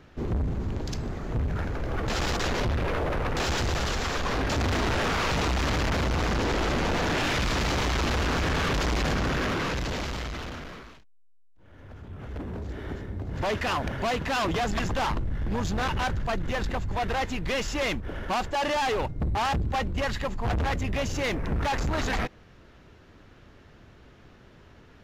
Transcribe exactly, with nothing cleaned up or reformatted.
Байкал, Байкал, я звезда. Нужна артподдержка в квадрате Г семь. Повторяю, артподдержка в квадрате Г семь. Как слышишь?